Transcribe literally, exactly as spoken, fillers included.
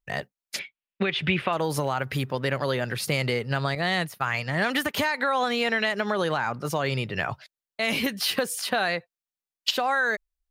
it, which befuddles a lot of people. They don't really understand it. And I'm like, eh, it's fine. And I'm just a cat girl on the internet and I'm really loud. That's all you need to know. And it's just, uh, Char